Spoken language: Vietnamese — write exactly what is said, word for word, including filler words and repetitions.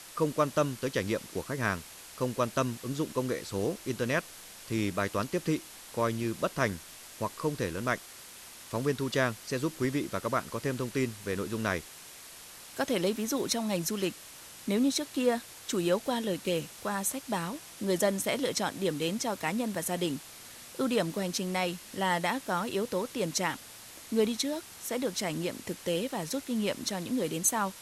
không quan tâm tới trải nghiệm của khách hàng, không quan tâm ứng dụng công nghệ số, Internet, thì bài toán tiếp thị coi như bất thành hoặc không thể lớn mạnh. Phóng viên Thu Trang sẽ giúp quý vị và các bạn có thêm thông tin về nội dung này. Có thể lấy ví dụ trong ngành du lịch. Nếu như trước kia, chủ yếu qua lời kể, qua sách báo, người dân sẽ lựa chọn điểm đến cho cá nhân và gia đình. Ưu điểm của hành trình này là đã có yếu tố tiền trạm. Người đi trước sẽ được trải nghiệm thực tế và rút kinh nghiệm cho những người đến sau.